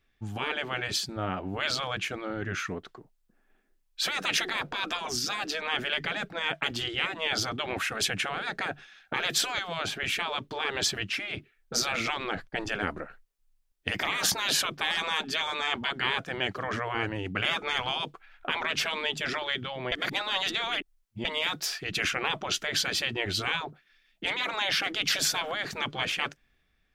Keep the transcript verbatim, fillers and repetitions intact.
вваливались на вызолоченную решетку. Свет очага падал сзади на великолепное одеяние задумавшегося человека, а лицо его освещало пламя свечей, зажженных в канделябрах. И красная сутана, отделанная богатыми кружевами, и бледный лоб, омраченный тяжелой думой. «Ну, не сделай!» И нет, и тишина пустых соседних зал, и мерные шаги часовых на площадке.